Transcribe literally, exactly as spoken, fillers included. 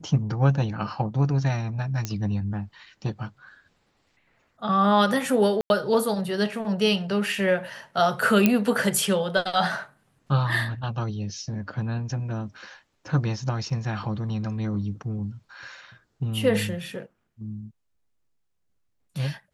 挺多的呀，好多都在那那几个年代，对吧？哦，但是我我我总觉得这种电影都是呃可遇不可求的。啊，那倒也是，可能真的，特别是到现在好多年都没有一部了。确实嗯是。嗯，哎。